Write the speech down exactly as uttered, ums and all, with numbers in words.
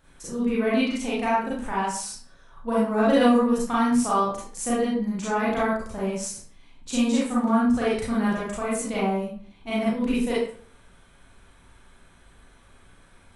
It will be ready to take out of the press. When rub it over with fine salt, set it in a dry, dark place, change it from one plate to another twice a day, and it will be fit